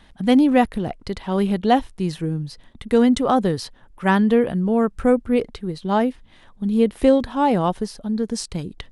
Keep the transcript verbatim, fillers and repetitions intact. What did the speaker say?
and then he recollected how he had left these rooms to go into others, grander and more appropriate to his life, when he had filled high office under the state.